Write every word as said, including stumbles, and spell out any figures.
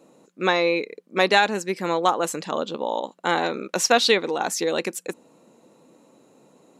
my my dad has become a lot less intelligible, um, especially over the last year. Like it's, it's